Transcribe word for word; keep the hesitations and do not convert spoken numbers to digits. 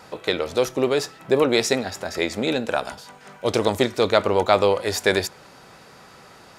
que los dos clubes devolviesen hasta seis mil entradas. Otro conflicto que ha provocado este destino